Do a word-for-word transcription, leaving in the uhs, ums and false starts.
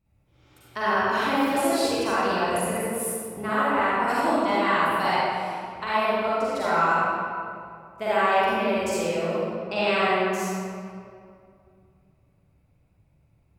Um, I feel so shitty talking about this because it's not a bad problem to have, but I had booked a job that I committed to, and